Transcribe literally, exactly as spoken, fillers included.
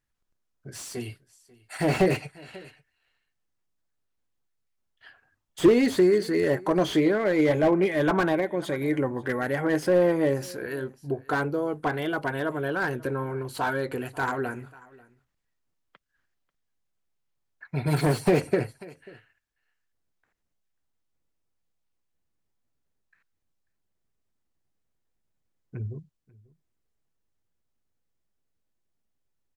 Sí. Sí, sí, sí, es conocido y es la, uni- es la manera de conseguirlo, porque varias veces eh, buscando panela, panela, panela, la gente no, no sabe de qué le estás hablando. Ujú.